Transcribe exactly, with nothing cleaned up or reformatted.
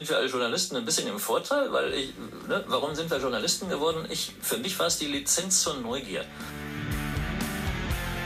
Sind wir als Journalisten ein bisschen im Vorteil? Weil ich, ne, warum sind wir Journalisten geworden? Ich, für mich war es die Lizenz zur Neugier.